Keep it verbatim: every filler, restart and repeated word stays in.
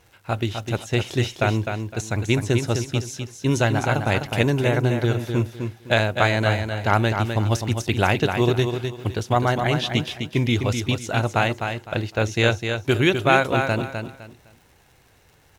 habe ich tatsächlich dann das Sankt Vinzenz Hospiz in seiner Arbeit kennenlernen dürfen, äh, bei einer Dame, die vom Hospiz begleitet wurde. Und das war mein Einstieg in die Hospizarbeit, weil ich da sehr berührt war und dann